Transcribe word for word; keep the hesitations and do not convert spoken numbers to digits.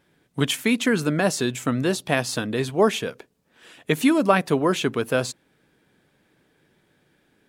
which features the message from this past Sunday's worship. If you would like to worship with us,